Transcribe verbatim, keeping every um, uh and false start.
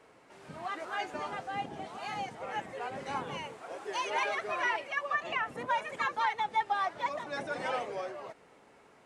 Вот мы с тобой, эй, эй, дай я куда, где Мария? Ты мои с тобой на дебате.